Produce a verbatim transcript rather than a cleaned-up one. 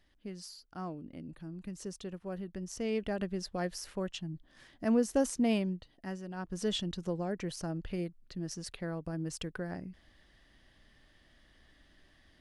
His own income consisted of what had been saved out of his wife's fortune, and was thus named as in opposition to the larger sum paid to Missus Carroll by Mister Grey.